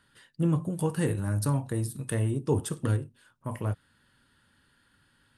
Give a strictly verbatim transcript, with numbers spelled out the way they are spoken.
Nhưng mà cũng có thể là do cái cái tổ chức đấy, hoặc là